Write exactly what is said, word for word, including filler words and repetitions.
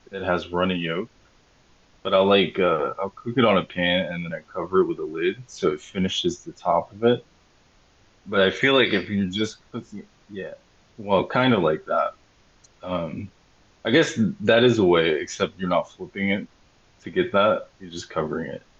that has runny yolk, but I like uh, I'll cook it on a pan and then I cover it with a lid so it finishes the top of it. But I feel like if you're just cooking, yeah, well, kind of like that. Um, I guess that is a way, except you're not flipping it to get that. You're just covering it.